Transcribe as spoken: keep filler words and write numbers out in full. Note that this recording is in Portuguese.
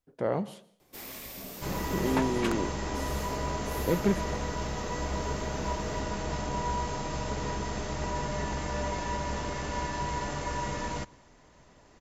Tal. E eu prefiro.